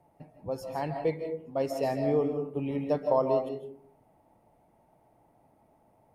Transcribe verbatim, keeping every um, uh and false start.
was handpicked by Samuel to lead the college